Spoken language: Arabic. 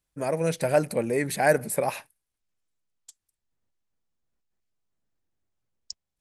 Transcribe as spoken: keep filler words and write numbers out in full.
معروف انا اشتغلت ولا ايه؟ مش عارف بصراحة.